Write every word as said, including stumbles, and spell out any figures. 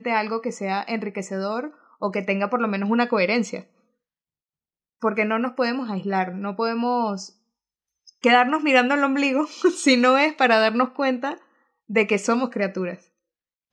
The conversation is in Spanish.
de algo que sea enriquecedor o que tenga por lo menos una coherencia. Porque no nos podemos aislar, no podemos quedarnos mirando el ombligo si no es para darnos cuenta de que somos criaturas.